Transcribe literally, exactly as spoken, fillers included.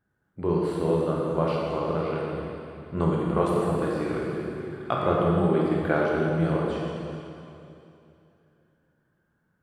был создан в вашем воображении. Но вы не просто фантазируете, а продумываете каждую мелочь.